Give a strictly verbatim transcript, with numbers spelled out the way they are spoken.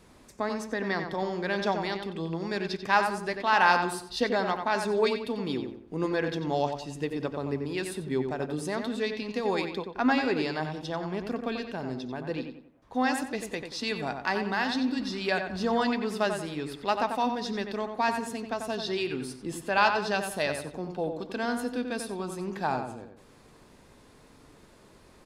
Espanha experimentou um grande aumento do número de casos declarados, chegando a quase oito mil. O número de mortes devido à pandemia subiu para duzentos e oitenta e oito, a maioria na região metropolitana de Madrid. Com essa perspectiva, a imagem do dia, de ônibus vazios, plataformas de metrô quase sem passageiros, estradas de acesso com pouco trânsito e pessoas em casa.